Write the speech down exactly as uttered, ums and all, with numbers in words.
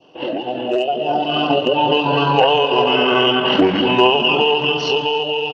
الله يريد ظلما للعالمين ولله ما في السماوات